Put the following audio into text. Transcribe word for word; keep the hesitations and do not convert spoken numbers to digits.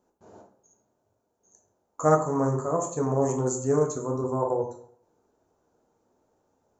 как в майнкрафте можно сделать водоворот?